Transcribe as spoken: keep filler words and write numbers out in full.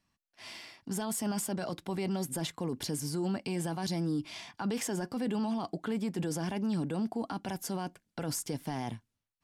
Vzal si na sebe odpovědnost za školu přes Zoom i za vaření, abych se za covidu mohla uklidit do zahradního domku a pracovat prostě fér.